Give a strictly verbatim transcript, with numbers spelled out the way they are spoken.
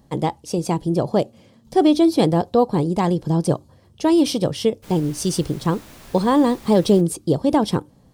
的线下品酒会，特别甄选的多款意大利葡萄酒，专业侍酒师带你细细品尝。我和安澜还有 James 也会到场。